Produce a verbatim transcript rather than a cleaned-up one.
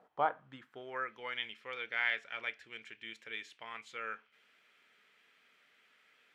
But before going any further, guys, I'd like to introduce today's sponsor.